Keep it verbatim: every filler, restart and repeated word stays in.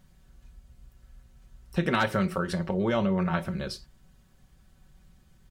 Take an iPhone, for example. We all know what an iPhone is.